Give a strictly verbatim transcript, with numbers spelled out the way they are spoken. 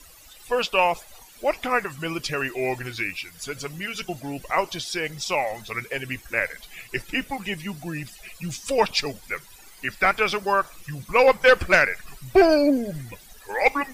First off, what kind of military organization sends a musical group out to sing songs on an enemy planet? If people give you grief, you force choke them. If that doesn't work, you blow up their planet. Boom! Problem